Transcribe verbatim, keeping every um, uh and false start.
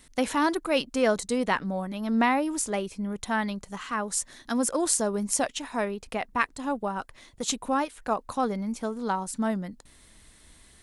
They found a great deal to do that morning, and Mary was late in returning to the house, and was also in such a hurry to get back to her work that she quite forgot Colin until the last moment.